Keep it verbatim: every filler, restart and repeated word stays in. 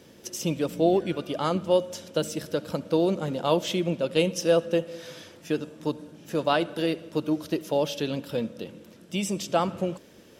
sind wir froh über die Antwort, dass sich der Kanton eine Aufschiebung der Grenzwerte für, für weitere Produkte vorstellen könnte. Diesen Standpunkt